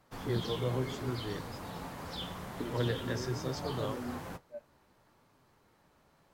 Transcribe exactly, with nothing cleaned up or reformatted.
e toda a rotina deles. Olha, é sensacional.